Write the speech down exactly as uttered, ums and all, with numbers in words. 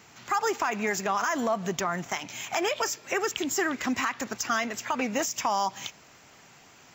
probably five years ago, and I love the darn thing. And it was, it was considered compact at the time. It's probably this tall.